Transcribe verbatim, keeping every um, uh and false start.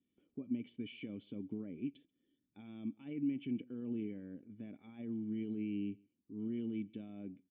what makes this show so great. Um, I had mentioned earlier that I really, really dug